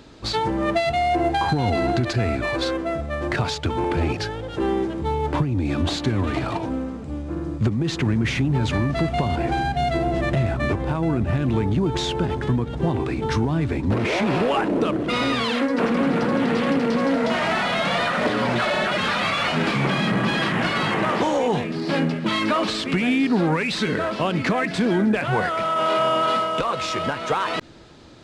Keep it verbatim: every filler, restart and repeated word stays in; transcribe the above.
Chrome details, custom paint, premium stereo. The Mystery Machine has room for five and the power and handling you expect from a quality driving machine. What the? Oh! Speed Racer on Cartoon Network. Dogs should not drive.